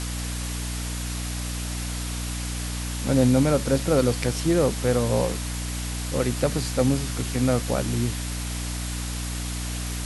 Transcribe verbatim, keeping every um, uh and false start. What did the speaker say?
Bueno, el número tres, pero de los que ha sido, pero ahorita pues estamos escogiendo a cuál ir.